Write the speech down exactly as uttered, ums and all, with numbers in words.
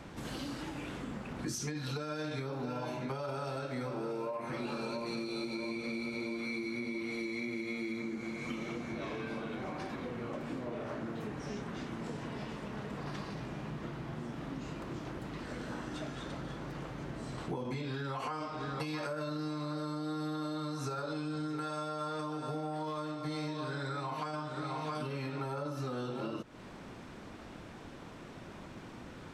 بسم الله الرحمن الرحيم وبالحق أنزلناه وبالحق نزل